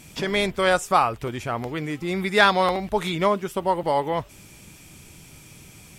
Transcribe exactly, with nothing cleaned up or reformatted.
cemento e asfalto, diciamo, quindi ti invidiamo un pochino, giusto poco poco.